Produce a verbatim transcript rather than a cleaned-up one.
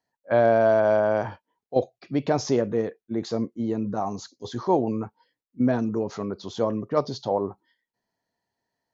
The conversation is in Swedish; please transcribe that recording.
Eh, och vi kan se det liksom i en dansk position, men då från ett socialdemokratiskt håll.